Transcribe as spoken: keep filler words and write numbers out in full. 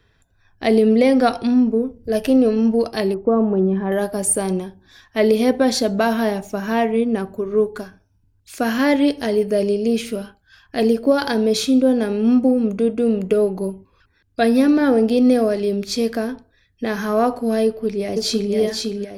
Alimlenga mbu, lakini mbu alikuwa mwenye haraka sana. Alihepa shabaha ya fahari na kuruka. Fahari alidhalilishwa. Alikuwa ameshindwa na mbu mdudu mdogo. Wanyama wengine walimcheka na hawakuwahi kuliachilia.